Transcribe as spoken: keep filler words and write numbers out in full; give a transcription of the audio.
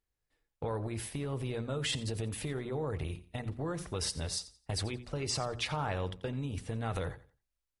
Or we feel the emotions of inferiority and worthlessness as we place our child beneath another.